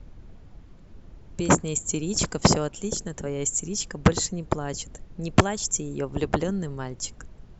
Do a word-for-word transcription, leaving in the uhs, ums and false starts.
песня истеричка все отлично твоя истеричка больше не плачет не плачьте ее влюбленный мальчик